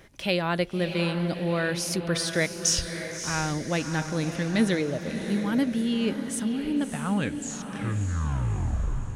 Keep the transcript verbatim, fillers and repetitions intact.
chaotic living or super strict uh, white knuckling through misery living. We want to be somewhere in the balance.